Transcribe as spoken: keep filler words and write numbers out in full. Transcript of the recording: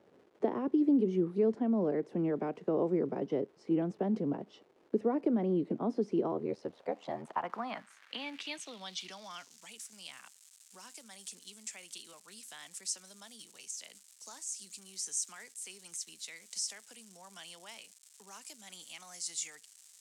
The app even gives you real-time alerts when you're about to go over your budget so you don't spend too much. With Rocket Money, you can also see all of your subscriptions at a glance. And cancel the ones you don't want right from the app. Rocket Money can even try to get you a refund for some of the money you wasted. Plus, you can use the Smart Savings feature to start putting more money away. Rocket Money analyzes your